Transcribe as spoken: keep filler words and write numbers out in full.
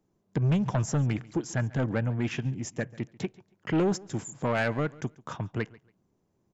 The main concern with food center renovation is that they take close to forever to complete.